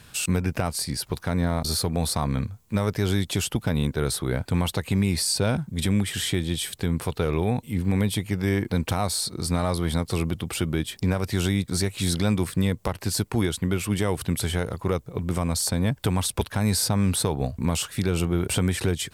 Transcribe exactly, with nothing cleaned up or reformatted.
medytacji, spotkania ze sobą samym. Nawet jeżeli cię sztuka nie interesuje, to masz takie miejsce, gdzie musisz siedzieć w tym fotelu i w momencie, kiedy ten czas znalazłeś na to, żeby tu przybyć i nawet jeżeli z jakichś względów nie partycypujesz, nie bierzesz udziału w tym, co się akurat odbywa na scenie, to masz spotkanie z samym sobą. Masz chwilę, żeby przemyśleć,